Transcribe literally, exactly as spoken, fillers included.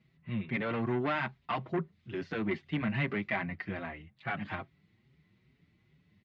อืมเพียงแต่เรารู้ว่า output หรือ service ที่มันให้บริการเนี่ยคืออะไรนะครับ